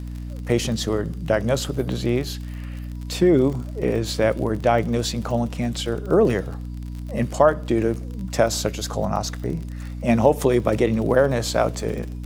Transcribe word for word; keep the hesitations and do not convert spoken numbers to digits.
patients who are diagnosed with the disease. Two is that we're diagnosing colon cancer earlier, in part due to tests such as colonoscopy, and hopefully by getting awareness out to